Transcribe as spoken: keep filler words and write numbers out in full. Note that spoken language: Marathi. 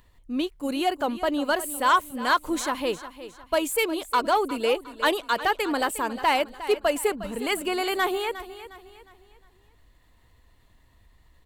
मी कुरिअर कंपनीवर साफ नाखुश आहे. पैसे मी आगाऊ दिले आणि आता ते मला सांगतायत की पैसे भरलेच गेलेले नाहीयेत!